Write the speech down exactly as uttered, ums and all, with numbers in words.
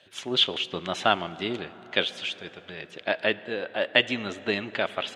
Слышал, что на самом деле, кажется, что это, блядь, один из ДНК «Форсажа».